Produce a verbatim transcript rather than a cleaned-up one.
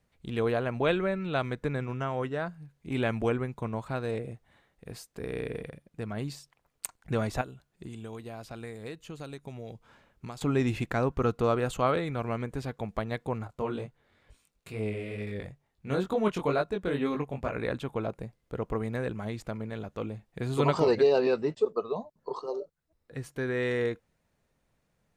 Y luego ya la envuelven, la meten en una olla y la envuelven con hoja de, este, de maíz, de maizal. Y luego ya sale hecho, sale como más solidificado, pero todavía suave. Y normalmente se acompaña con atole, que no es como chocolate, pero yo lo compararía al chocolate. Pero proviene del maíz también el atole. Eso es una ¿Hoja de co- qué habías dicho? Perdón. Hoja de... Este de...